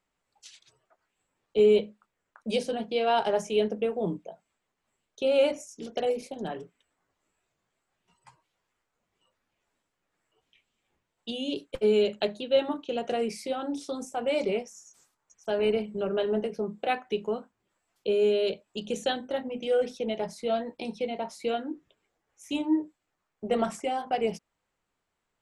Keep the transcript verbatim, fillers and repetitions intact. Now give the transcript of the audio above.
Eh, y eso nos lleva a la siguiente pregunta. ¿Qué es lo tradicional? Y eh, aquí vemos que la tradición son saberes, saberes normalmente que son prácticos, eh, y que se han transmitido de generación en generación sin demasiadas variaciones.